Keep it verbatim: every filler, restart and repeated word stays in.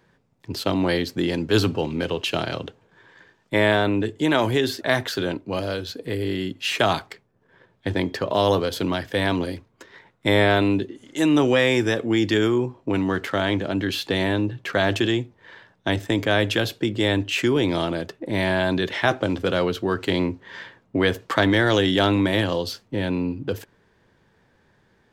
in some ways the invisible middle child. And, you know, his accident was a shock, I think, to all of us in my family. And in the way that we do when we're trying to understand tragedy, I think I just began chewing on it. And it happened that I was working with primarily young males in the